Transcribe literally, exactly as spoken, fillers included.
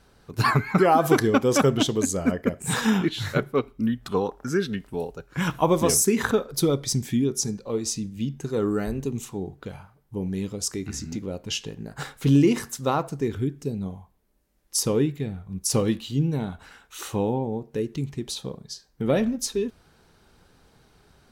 Ja, einfach ja, das können wir schon mal sagen. Es ist einfach nichts dran. Es ist nichts geworden. Aber was ja. sicher zu etwas führt, sind unsere weiteren Random-Fragen, die wir uns gegenseitig mhm. werden stellen. Vielleicht werdet ihr heute noch Zeugen und Zeuginnen von Dating-Tipps von uns. Wir wollen nicht zu viel.